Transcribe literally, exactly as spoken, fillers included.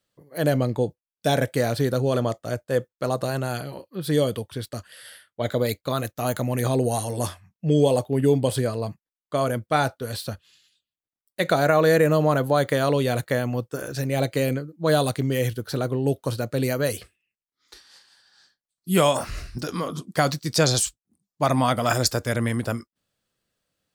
enemmän kuin tärkeää siitä huolimatta, ettei pelata enää sijoituksista, vaikka veikkaan, että aika moni haluaa olla muualla kuin jumbosijalla kauden päättyessä. Eka erä oli erinomainen, vaikea alun jälkeen, mutta sen jälkeen vojallakin miehityksellä, kun Lukko sitä peliä vei. Joo, käytit itse asiassa varmaan aika lähellä sitä termiä, mitä